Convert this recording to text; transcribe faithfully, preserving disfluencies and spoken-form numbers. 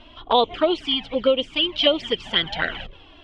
All proceeds will go to Saint Joseph Center.